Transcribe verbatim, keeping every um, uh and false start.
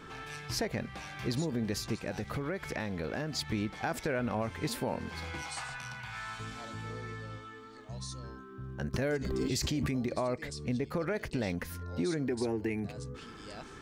Second is moving the stick at the correct angle and speed after an arc is formed. And third is keeping the arc in the correct length during the welding.